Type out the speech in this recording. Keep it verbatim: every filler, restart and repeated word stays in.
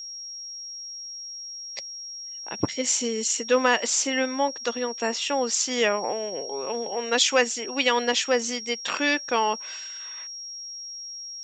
Après, c'est c'est dommage, c'est le manque d'orientation aussi. euh, On, on, on a choisi, oui, on a choisi des trucs.